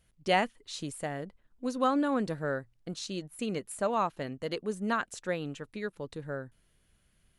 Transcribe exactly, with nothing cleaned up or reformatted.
Death, she said, was well known to her, and she had seen it so often that it was not strange or fearful to her.